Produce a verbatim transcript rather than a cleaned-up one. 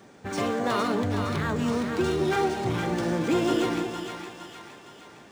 Too long, now you'll be